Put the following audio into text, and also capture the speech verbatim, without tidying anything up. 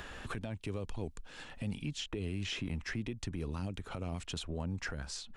could not give up hope, and each day she entreated to be allowed to cut off just one tress.